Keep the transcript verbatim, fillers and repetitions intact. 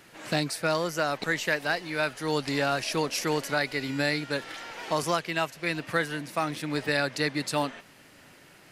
Thanks, fellas. I uh, appreciate that. You have drawn the uh, short straw today, getting me, but I was lucky enough to be in the President's function with our debutante